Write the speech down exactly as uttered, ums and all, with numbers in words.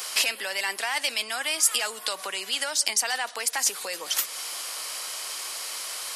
Ejemplo de la entrada de menores y autoprohibidos en sala de apuestas y juegos.